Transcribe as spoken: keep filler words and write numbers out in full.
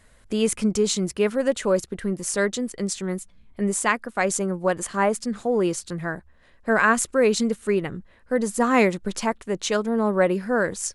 These conditions give her the choice between the surgeon's instruments and the sacrificing of what is highest and holiest in her, her aspiration to freedom, her desire to protect the children already hers.